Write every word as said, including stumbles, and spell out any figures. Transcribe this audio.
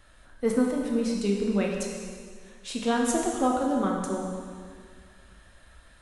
There's nothing for me to do but wait. She glanced at the clock on the mantel.